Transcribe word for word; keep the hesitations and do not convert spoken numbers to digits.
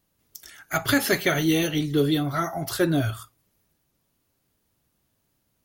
Après sa carrière, il deviendra entraîneur.